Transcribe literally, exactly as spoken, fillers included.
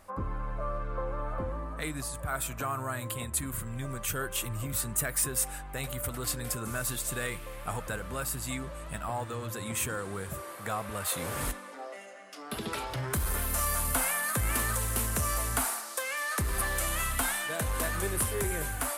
Hey, this is Pastor John Ryan Cantu from Pneuma Church in Houston, Texas. Thank you for listening to the message today. I hope that it blesses you and all those that you share it with. God bless you. That, that ministry again.